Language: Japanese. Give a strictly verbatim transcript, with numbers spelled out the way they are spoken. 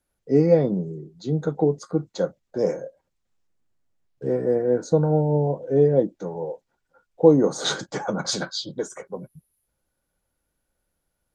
エーアイ に人格を作っちゃって、で、その エーアイ と恋をするって話らしいんですけどね。